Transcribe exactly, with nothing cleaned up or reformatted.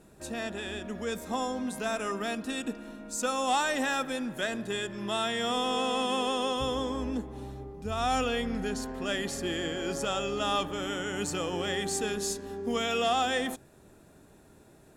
Tented with homes that are rented, so I have invented my own. Darling, this place is a lover's oasis where life